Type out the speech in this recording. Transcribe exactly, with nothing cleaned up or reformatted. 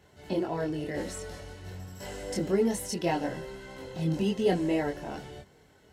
in our leaders to bring us together and be the America